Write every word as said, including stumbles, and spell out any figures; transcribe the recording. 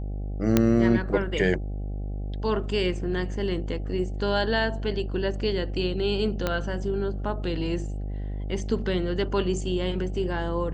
Ya me Mm, ¿por acordé. qué? Porque es una excelente actriz. Todas las películas que ella tiene, en todas hace unos papeles estupendos de policía, investigador.